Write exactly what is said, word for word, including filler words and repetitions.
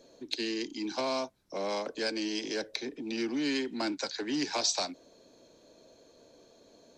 که اینها یعنی یک نیروی منطقوی هستند.